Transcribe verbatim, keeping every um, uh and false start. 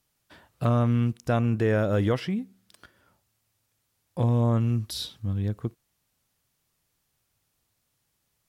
Ähm, dann der äh, Yoshi. Und Maria guckt.